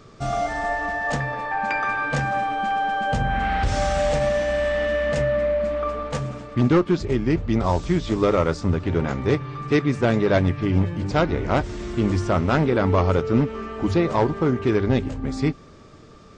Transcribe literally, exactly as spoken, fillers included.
bin dört yüz elli bin altı yüz yılları arasındaki dönemde Tebriz'den gelen ipeğin İtalya'ya, Hindistan'dan gelen baharatın Kuzey Avrupa ülkelerine gitmesi,